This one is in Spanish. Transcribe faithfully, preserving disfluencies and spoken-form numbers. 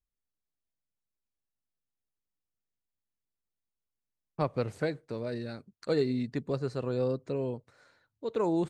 Ah, perfecto, vaya. Oye, ¿y tipo has desarrollado otro, otro